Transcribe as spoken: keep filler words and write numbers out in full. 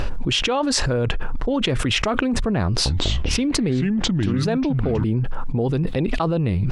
which Jarvis heard poor Geoffrey struggling to pronounce, seemed to me, seemed to, me to resemble Pauline more than any other name.